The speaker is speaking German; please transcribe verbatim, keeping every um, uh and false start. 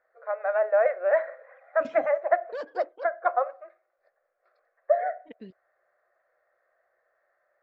bekommen aber Läuse. Haben wir halt das mitbekommen.